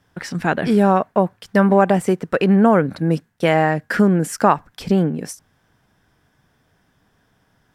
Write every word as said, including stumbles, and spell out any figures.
som föder. Ja, och de båda sitter på enormt mycket kunskap kring just